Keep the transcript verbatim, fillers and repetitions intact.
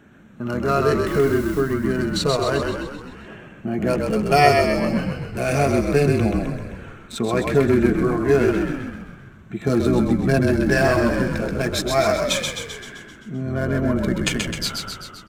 and I got it coated pretty good inside. And I got the back one that has a bend on it, so I coated it real good because it'll be bending down at that next latch. And I didn't want to take a chance.